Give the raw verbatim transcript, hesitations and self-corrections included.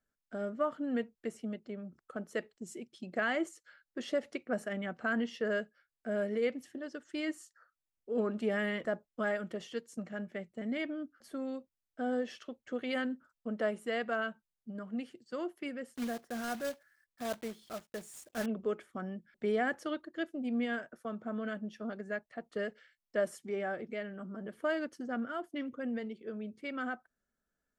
äh, Wochen mit bisschen mit dem Konzept des Ikigais beschäftigt, was eine japanische äh, Lebensphilosophie ist und die einen dabei unterstützen kann, vielleicht sein Leben zu äh, strukturieren. Und da ich selber noch nicht so viel Wissen dazu habe, habe ich auf das Angebot von Bea zurückgegriffen, die mir vor ein paar Monaten schon mal gesagt hatte, dass wir ja gerne nochmal eine Folge zusammen aufnehmen können, wenn ich irgendwie ein Thema habe,